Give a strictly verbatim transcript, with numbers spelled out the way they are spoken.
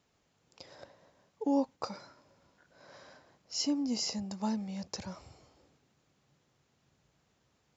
окко семьдесят два метра